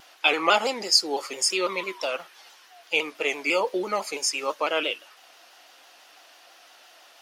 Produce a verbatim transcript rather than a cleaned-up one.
Al margen de su ofensiva militar, emprendió una ofensiva paralela.